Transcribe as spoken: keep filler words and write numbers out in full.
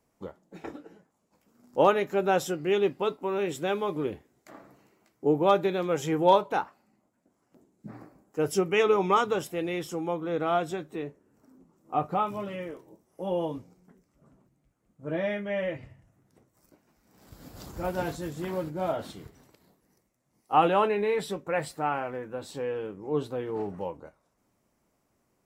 Oni kada su bili potpuno iznemogli u godinama života, kad su bili u mladosti, nisu mogli rađati, a kamoli o vreme kada se život gasi. Ali oni nisu prestajali da se uzdaju u Boga.